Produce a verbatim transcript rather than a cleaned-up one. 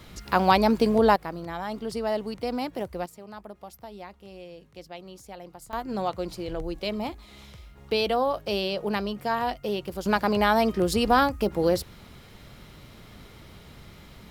Enguany hem tingut la Caminada Inclusiva del vuit eme, però que va ser una proposta ja que, que es va iniciar l'any passat, no va coincidir el vuit eme, però eh, una mica eh, que fos una caminada inclusiva que pogués